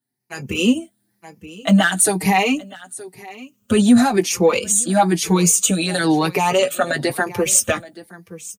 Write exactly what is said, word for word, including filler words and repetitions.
be. And that's okay. And that's okay. But you have a choice. You have a choice to either look at it from a different perspective